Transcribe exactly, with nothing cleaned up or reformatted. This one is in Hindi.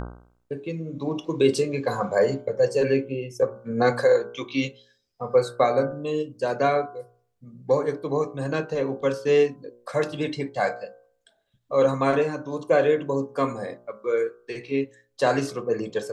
लेकिन दूध को बेचेंगे कहाँ भाई? पता चले कि सब न ख क्योंकि पशुपालन में ज्यादा बहुत, एक तो बहुत मेहनत है, ऊपर से खर्च भी ठीक ठाक है। और हमारे यहाँ दूध का रेट बहुत कम है। अब देखिए, चालीस रुपए लीटर